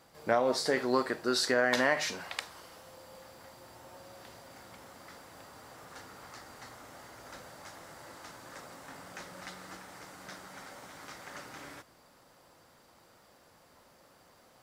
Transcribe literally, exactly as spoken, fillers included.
Now let's take a look at this guy in action.